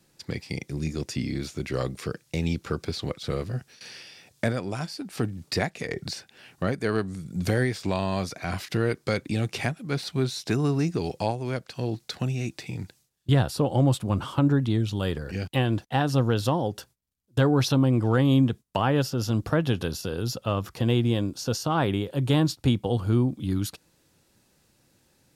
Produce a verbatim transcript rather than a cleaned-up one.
It's making it illegal to use the drug for any purpose whatsoever. And it lasted for decades, right? There were various laws after it, but, you know, cannabis was still illegal all the way up till twenty eighteen. Yeah, so almost one hundred years later. Yeah. And as a result, there were some ingrained biases and prejudices of Canadian society against people who used